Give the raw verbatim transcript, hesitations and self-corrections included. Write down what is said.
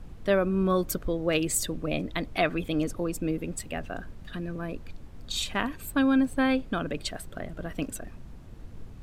there are multiple ways to win, and everything is always moving together. Kind of like chess, I want to say. Not a big chess player, but I think so.